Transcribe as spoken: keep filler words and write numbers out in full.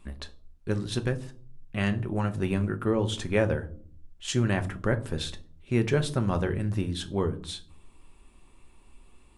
Elizabeth and one of the younger girls together. Soon after breakfast, he addressed the mother in these words.